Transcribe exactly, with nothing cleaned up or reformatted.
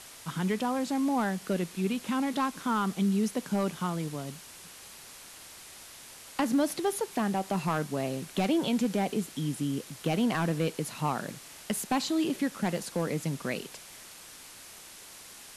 one hundred dollars or more, go to beauty counter dot com and use the code Hollywood. As most of us have found out the hard way, getting into debt is easy, getting out of it is hard, especially if your credit score isn't great.